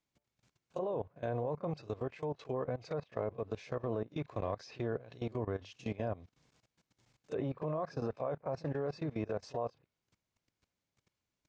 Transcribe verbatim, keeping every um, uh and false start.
Hello, and welcome to the virtual tour and test drive of the Chevrolet Equinox here at Eagle Ridge G M. The Equinox is a five passenger S U V that slots